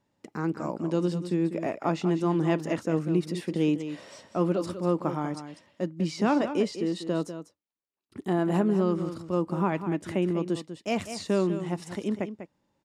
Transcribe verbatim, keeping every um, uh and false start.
aankomen. Dat is natuurlijk, als je het dan hebt echt over liefdesverdriet, over dat gebroken hart. Het bizarre is dus dat, uh, we hebben het al over het gebroken hart, maar hetgeen wat dus echt zo'n heftige impact